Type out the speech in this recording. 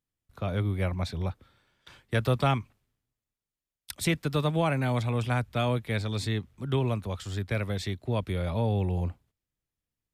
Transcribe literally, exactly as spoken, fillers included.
ökykermasilla. Ja tota, sitten tota vuorineuvos halusi lähettää oikein sellaisia dullantuoksuisia terveisiä Kuopioon ja Ouluun.